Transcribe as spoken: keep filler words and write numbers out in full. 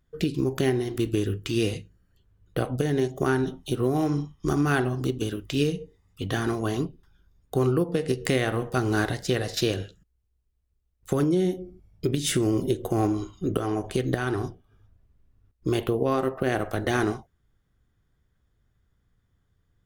tic mukene bebedo tye, dok bene kwan i rom mamalo bebedo tye pi dano weng, kun lube ki kero pa ngat acel acel. Pwonye bicung i kom dongo kit dano, medo woro twero pa dano.